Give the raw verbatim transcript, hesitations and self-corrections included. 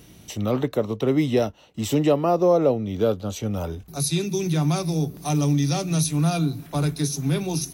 Nacional Ricardo Trevilla hizo un llamado a la unidad nacional. Haciendo un llamado a la unidad nacional para que sumemos